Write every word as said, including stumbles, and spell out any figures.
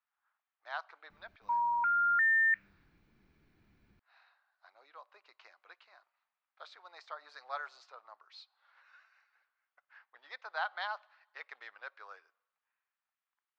Math can be manipulated. I know you don't think it can, but it can. Especially when they start using letters instead of numbers. When you get to that math, it can be manipulated.